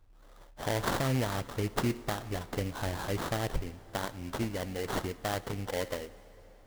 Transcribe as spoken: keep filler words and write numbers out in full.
學生話佢知百日徑係喺沙田，但唔知有冇小巴經嗰度